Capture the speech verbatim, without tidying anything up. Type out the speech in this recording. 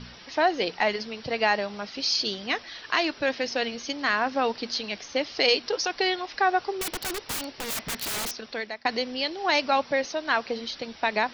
fazer. Aí eles me entregaram uma fichinha, aí o professor ensinava o que tinha que ser feito, só que ele não ficava comigo todo o tempo, né? Porque o instrutor da academia não é igual o personal, que a gente tem que pagar